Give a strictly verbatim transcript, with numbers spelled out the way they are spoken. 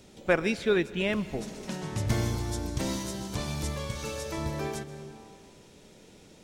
Desperdicio de tiempo.